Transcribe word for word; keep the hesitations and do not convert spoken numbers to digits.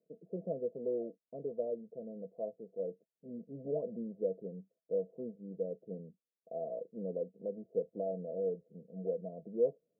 sometimes that's a little undervalued kind of in the process. Like, you, you want dudes that can, that'll freak you, that can, uh, you know, like like you said, flatten the edge and, and whatnot. But you also